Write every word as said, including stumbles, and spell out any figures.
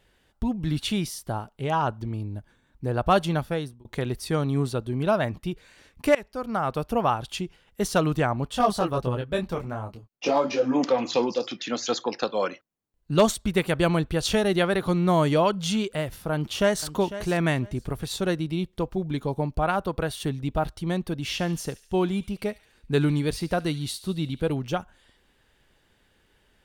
pubblicista e admin della pagina Facebook Elezioni U S A duemilaventi, che è tornato a trovarci e salutiamo. Ciao Salvatore, bentornato. Ciao Gianluca, un saluto a tutti i nostri ascoltatori. L'ospite che abbiamo il piacere di avere con noi oggi è Francesco, Francesco Clementi, professore di diritto pubblico comparato presso il Dipartimento di Scienze Politiche dell'Università degli Studi di Perugia.